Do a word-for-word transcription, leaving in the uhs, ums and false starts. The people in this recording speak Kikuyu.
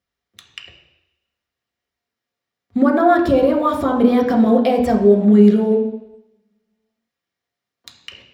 Mwana wa kerĩ wa bamĩrĩ ya Kamau etagwo Mũirũ.